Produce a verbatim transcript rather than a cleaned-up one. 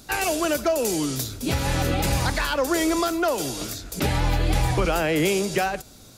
And a winner goes. Yeah, yeah. I got a ring in my nose. Yeah, yeah. But I ain't got